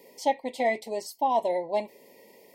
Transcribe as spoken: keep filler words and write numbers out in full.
secretary to his father when